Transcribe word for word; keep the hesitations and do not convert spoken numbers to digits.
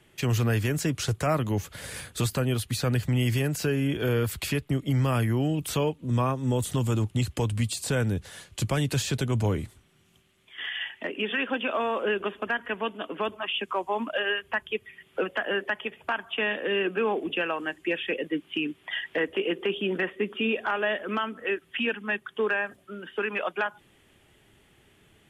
że najwięcej przetargów zostanie rozpisanych mniej więcej w kwietniu i maju, co ma mocno według nich podbić ceny. Czy pani też się tego boi? Jeżeli chodzi o gospodarkę wodno, wodno-ściekową, takie, ta, takie wsparcie było udzielone w pierwszej edycji ty, tych inwestycji, ale mam firmy, które, z którymi od lat